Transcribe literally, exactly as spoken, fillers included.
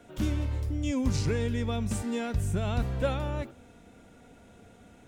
Неужели вам снятся так?